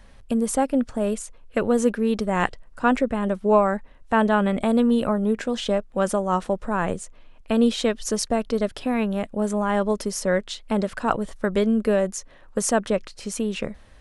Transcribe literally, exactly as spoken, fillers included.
In the second place, it was agreed that contraband of war found on an enemy or neutral ship was a lawful prize. Any ship suspected of carrying it was liable to search, and if caught with forbidden goods, was subject to seizure.